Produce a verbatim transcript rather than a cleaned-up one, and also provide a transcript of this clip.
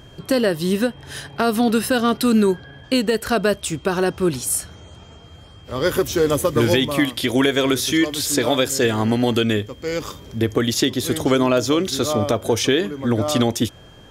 Tel Aviv, avant de faire un tonneau et d'être abattu par la police. Le véhicule qui roulait vers le sud s'est renversé à un moment donné. Des policiers qui se trouvaient dans la zone se sont approchés, l'ont identifié.